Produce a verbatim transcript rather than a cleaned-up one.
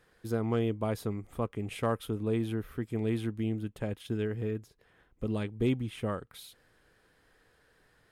use that money to buy some fucking sharks with laser, freaking laser beams attached to their heads. But like baby sharks.